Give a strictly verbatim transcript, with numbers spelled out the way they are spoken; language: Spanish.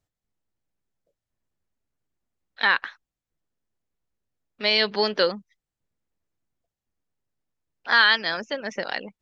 Ah, medio punto. Ah, no, eso no se vale.